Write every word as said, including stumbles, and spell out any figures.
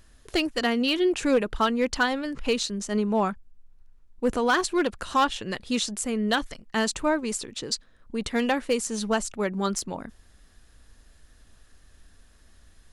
think that I need intrude upon your time and patience any more." With a last word of caution that he should say nothing as to our researches, we turned our faces westward once more.